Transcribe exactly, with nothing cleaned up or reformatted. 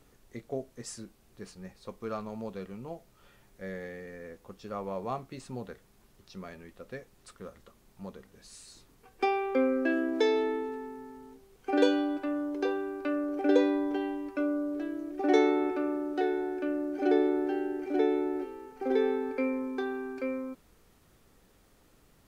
エコ エス ですね。ソプラノモデルの、えー、こちらはワンピースモデル、いちまいの板で作られたモデルです。